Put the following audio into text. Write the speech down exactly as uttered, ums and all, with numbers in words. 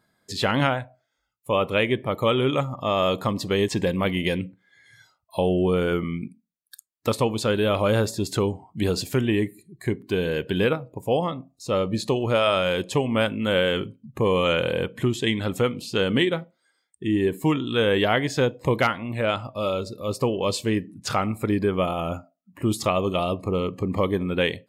til Shanghai for at drikke et par kolde øller og komme tilbage til Danmark igen. Og øh, der står vi så i det her højhastighedstog. Vi havde selvfølgelig ikke købt øh, billetter på forhånd, så vi stod her øh, to mand øh, på øh, plus enoghalvfems øh, meter i fuld øh, jakkesæt på gangen her, og, og stod og svedte træn, fordi det var plus tredive grader på, det, på den pågældende dag.